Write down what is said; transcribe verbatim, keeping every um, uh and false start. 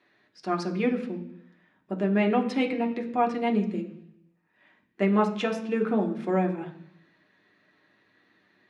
Stars are beautiful, but they may not take an active part in anything. They must just look on forever.